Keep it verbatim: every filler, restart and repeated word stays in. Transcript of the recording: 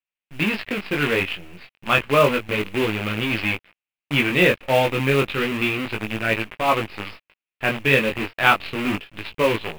These considerations might well have made William uneasy, even if all the military means of the United Provinces had been at his absolute disposal.